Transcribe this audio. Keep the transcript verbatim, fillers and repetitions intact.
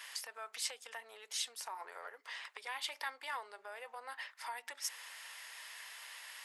İşte böyle bir şekilde hani iletişim sağlıyorum. Ve gerçekten bir anda böyle bana farklı bir